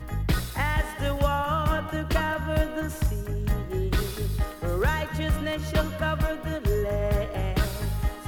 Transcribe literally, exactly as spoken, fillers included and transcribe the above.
As the water covers the sea, righteousness shall cover the land.